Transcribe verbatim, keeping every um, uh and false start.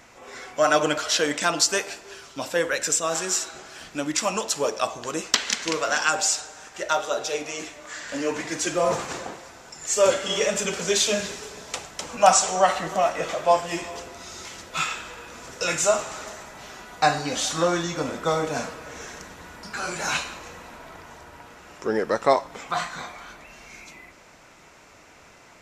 Right, now I'm going to show you candlestick, my favourite exercises. You know, we try not to work the upper body, it's all about the abs. Get abs like J D and you'll be good to go. So you get into the position, nice little rack in front above you, legs up, and you're slowly going to go down, go down. Bring it back up. Back up.